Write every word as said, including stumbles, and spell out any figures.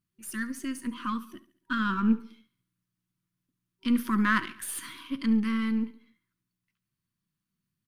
services and health um, informatics. And then